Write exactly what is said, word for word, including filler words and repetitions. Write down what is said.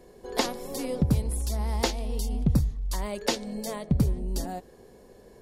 I feel inside I cannot deny.